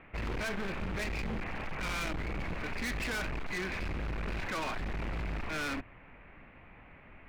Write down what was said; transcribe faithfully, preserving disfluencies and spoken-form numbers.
Fabulous invention. Um, the future is the sky. Um,